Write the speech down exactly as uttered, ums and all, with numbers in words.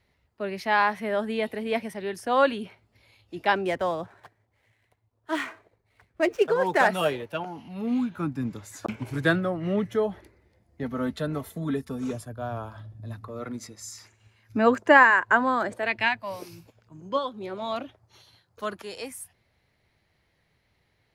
porque ya hace dos días, tres días que salió el sol y, y cambia todo. Ah, Juanchi, ¿cómo estás? Estamos buscando aire, estamos muy contentos, disfrutando mucho y aprovechando full estos días acá en las Codornices. Me gusta, amo estar acá con, con vos, mi amor, porque es